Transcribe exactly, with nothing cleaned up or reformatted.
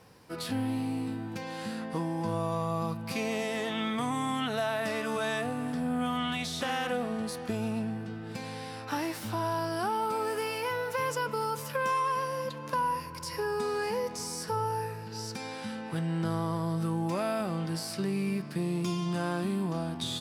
A dream, a walk in moonlight where only shadows beam. I follow the invisible thread back to its source. When all the world is sleeping, I watch